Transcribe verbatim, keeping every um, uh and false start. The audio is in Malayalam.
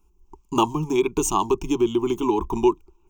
നമ്മൾ നേരിട്ട സാമ്പത്തിക വെല്ലുവിളികൾ ഓർക്കുമ്പോൾ